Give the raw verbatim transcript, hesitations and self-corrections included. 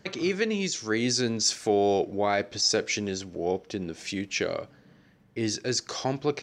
Like, even his reasons for why perception is warped in the future is as complicated